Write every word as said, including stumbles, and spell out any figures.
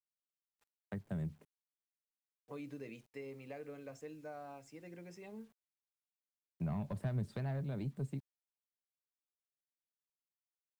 Exactamente. Oye, ¿tú te viste Milagro en la celda siete, creo que se llama? No, o sea, me suena haberla visto así.